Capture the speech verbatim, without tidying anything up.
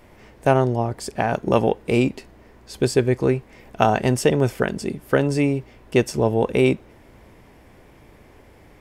That unlocks at level eight specifically, uh, and same with Frenzy. Frenzy gets level eight